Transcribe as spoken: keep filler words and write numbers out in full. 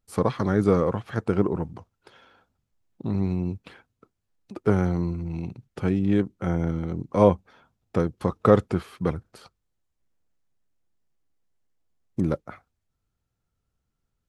صراحة أنا عايز أروح في حتة غير أوروبا. مم، أم، طيب أم، آه طيب فكرت في بلد. لا.